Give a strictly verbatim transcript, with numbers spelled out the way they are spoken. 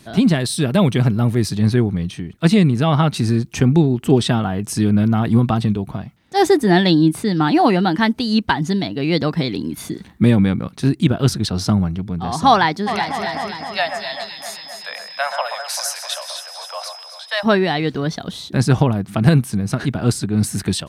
听起来是啊，但我觉得很浪费时间，所以我没去。而且你知道，他其实全部做下来只有能拿一万八千多块。这是只能领一次吗？因为我原本看第一版是每个月都可以领一次。没有没有没有，就是一百二十个小时上完就不能再上。哦、后来就是改成一个人只能领一次。对，但后来有四十个小时，我不知道什么东西。对，会越来越多小时。但是后来反正只能上一百二十跟四十个小